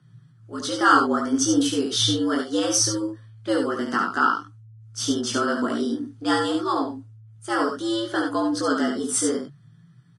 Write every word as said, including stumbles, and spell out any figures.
我知道我能进去是因为耶稣对我的祷告请求的回应。两年后，在我第一份工作的一次